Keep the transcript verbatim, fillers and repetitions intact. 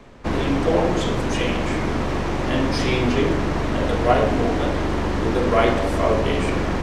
The importance of change and changing at the right moment with the right foundation.